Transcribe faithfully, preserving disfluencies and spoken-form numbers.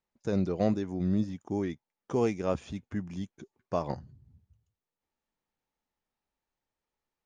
Une centaine de rendez-vous musicaux et chorégraphiques publics par an.